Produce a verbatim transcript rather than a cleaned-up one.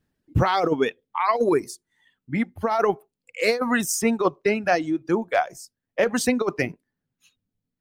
proud of it. Always be proud of every single thing that you do, guys. Every single thing.